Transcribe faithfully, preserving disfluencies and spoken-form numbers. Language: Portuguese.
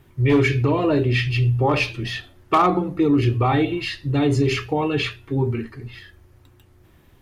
Meus dólares de impostos pagam pelos bailes das escolas públicas.